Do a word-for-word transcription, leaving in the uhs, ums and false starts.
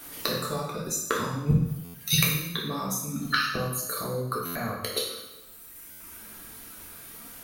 Der Körper ist braun, die Gliedmaßen schwarzgrau gefärbt.